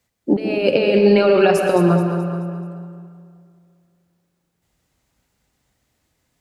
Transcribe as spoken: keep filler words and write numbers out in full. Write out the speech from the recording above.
del neuroblastoma.